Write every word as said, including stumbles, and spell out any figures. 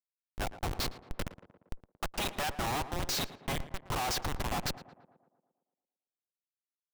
Det er dobbelt presset.